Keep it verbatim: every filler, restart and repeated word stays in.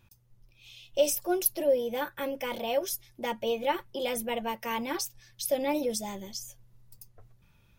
És construïda amb carreus de pedra i les barbacanes són enllosades.